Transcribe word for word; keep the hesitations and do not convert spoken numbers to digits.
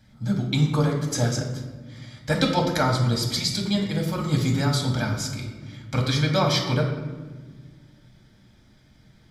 webu inkorekt tečka cé zet. Tento podcast bude zpřístupněn i ve formě videa s obrázky, protože by byla škoda